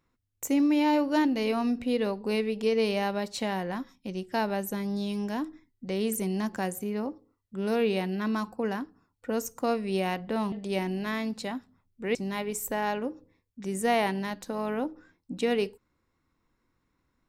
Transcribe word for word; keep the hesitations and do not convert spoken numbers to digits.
Ttiimu ya Uganda ey'omupiira ogw'ebigere ey'abakyala eriko abazannyi nga Daisy Nakaziro, Gloria Namakula, Proscovia Adong, Dia Nancha, Brit Nabisaalu, Desire Natoro, Jolly